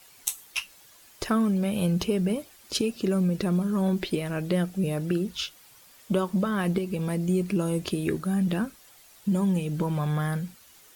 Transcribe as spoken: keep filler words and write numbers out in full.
Taun me Entebbe tye kilomita maromo pyeraadek wiye abic dok bar ndege madit loyo ki Uganda nongo i boma man.